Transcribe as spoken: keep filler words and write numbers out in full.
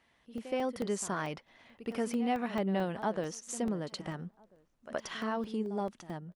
He failed to decide, because he never had known others similar to them. But how he loved them!